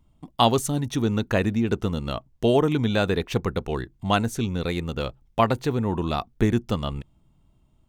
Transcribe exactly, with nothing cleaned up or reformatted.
അവസാനിച്ചുവെന്ന് കരുതിയിടത്തുനിന്ന് പോറലുമില്ലാതെ രക്ഷപ്പെട്ടപ്പോൾ മനസ്സിൽ നിറയുന്നത് പടച്ചവനോടുള്ള പെരുത്ത നന്ദി